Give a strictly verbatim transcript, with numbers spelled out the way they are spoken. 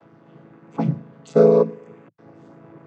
Fine. So